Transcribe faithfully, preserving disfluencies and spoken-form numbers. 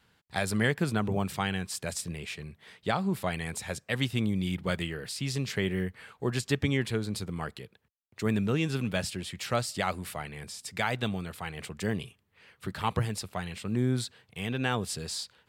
As America's number one finance destination, Yahoo Finance has everything you need, whether you're a seasoned trader or just dipping your toes into the market. Join the millions of investors who trust Yahoo Finance to guide them on their financial journey. For comprehensive financial news and analysis,